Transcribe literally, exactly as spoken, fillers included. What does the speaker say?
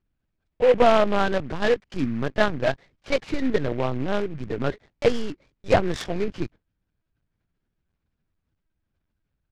오바마나 भारतकी matangda cheksindana wa nganggidamak ay yamna songingki